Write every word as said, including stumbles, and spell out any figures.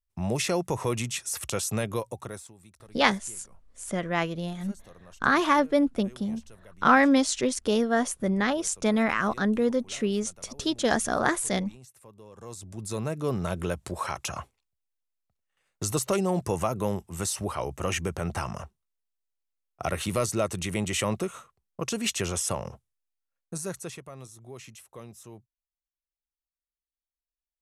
musiał pochodzić z wczesnego okresu wiktoriańskiego. Yes, said Raggedy Ann. I have been thinking. Our mistress gave us the nice dinner out under the trees to teach us a lesson. Do rozbudzonego nagle puchacza. Z dostojną powagą wysłuchał prośby Pentama. Archiwa z lat dziewięćdziesiątych? Oczywiście, że są. Zechce się pan zgłosić w końcu